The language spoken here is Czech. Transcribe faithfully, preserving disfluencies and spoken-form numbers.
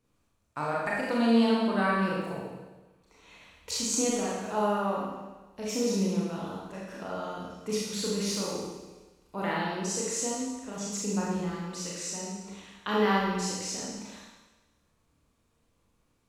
Ale taky to není jenom podání rukou. Přesně tak. Uh, jak jsem zmiňovala, tak uh, ty způsoby jsou orálním sexem, klasickým vaginálním sexem, análním sexem.